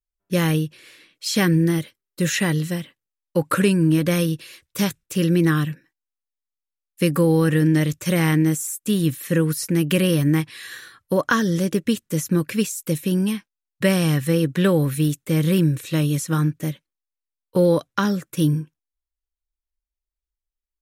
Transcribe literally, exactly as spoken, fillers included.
Jeg kjenner du skjelver og klynger deg tett til min arm. Vi går under trænes stivfrosne grene, og alle de bittesmå kvistefinge bæve i blåhvite rimfløyesvanter, og allting